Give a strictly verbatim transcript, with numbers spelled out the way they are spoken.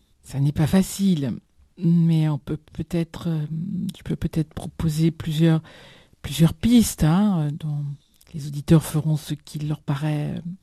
Ça n'est pas facile, mais on peut peut-être, euh, je peux peut-être proposer plusieurs, plusieurs pistes, hein, dont les auditeurs feront ce qu'il leur paraît